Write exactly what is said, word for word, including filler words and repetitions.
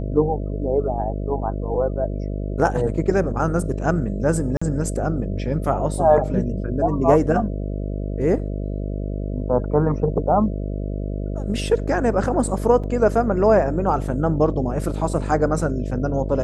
لهم مين هيبقى قاعد لهم على البوابه يشوفوا لا احنا كده كده يبقى معانا ناس بتأمن، لازم لازم ناس تأمن، مش هينفع اصلا حفله ان الفنان اللي جاي ده ايه. انت هتكلم شركه امن؟ مش شركه يعني، يبقى خمس افراد كده فاهم اللي هو يأمنوا على الفنان برضه، ما افرض حصل حاجه مثلا للفنان وهو طالع